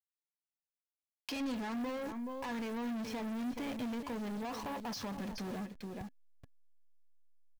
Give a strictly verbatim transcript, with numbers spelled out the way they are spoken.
Kenny Gamble agregó inicialmente el eco del bajo a su apertura.